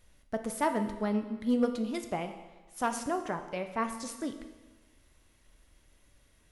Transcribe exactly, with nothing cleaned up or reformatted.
But the seventh, when he looked in his bed, saw Snowdrop there fast asleep.